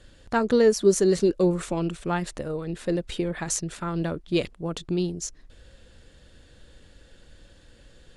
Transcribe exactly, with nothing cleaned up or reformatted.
Douglas was a little overfond of life though, and Philip here hasn't found out yet what it means.